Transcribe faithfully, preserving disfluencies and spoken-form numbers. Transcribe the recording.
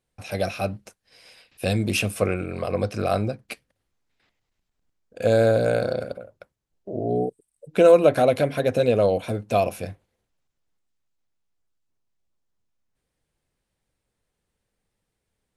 حاجة لحد، فاهم؟ بيشفر المعلومات اللي عندك. آه وممكن اقول لك على كام حاجة تانية لو حابب تعرف يعني.